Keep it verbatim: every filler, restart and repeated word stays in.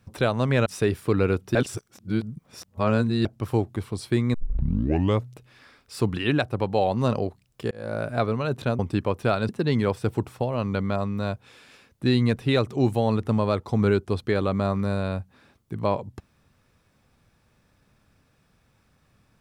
Träna mer sig fullare till. Du har en djup fokus på svingmålet så blir det lättare på banan och eh, även om man är tränad på en typ av träning så ringer av sig fortfarande men eh, det är inget helt ovanligt när man väl kommer ut och spelar men eh, det var